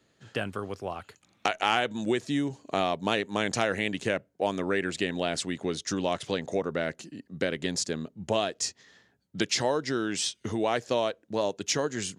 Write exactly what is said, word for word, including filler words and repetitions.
Denver with Lock. I, I'm with you. Uh, my my entire handicap on the Raiders game last week was Drew Lock's playing quarterback, bet against him. But the Chargers, who I thought, well, the Chargers